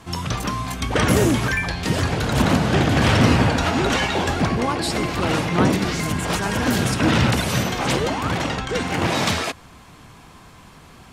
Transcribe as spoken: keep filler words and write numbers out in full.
Watch the flow of my movements as I run this room.